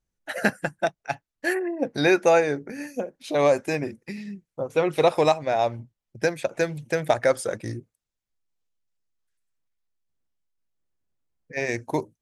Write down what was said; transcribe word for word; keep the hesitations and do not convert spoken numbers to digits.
ليه طيب؟ شوقتني. طب بتعمل فراخ ولحمة يا عم، تمشي تم... تنفع كبسة أكيد. إيه كو...